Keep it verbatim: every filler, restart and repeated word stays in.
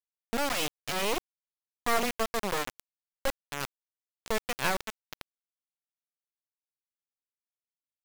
Annoying, eh? Charlie remembered.